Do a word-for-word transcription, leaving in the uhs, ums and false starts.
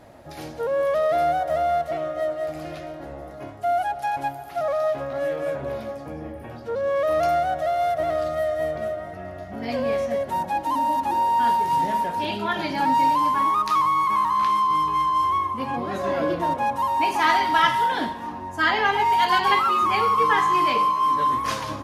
नहीं सारे बात सुन, सारे वाले अलग अलग पीस दे, उनके पास नहीं दे।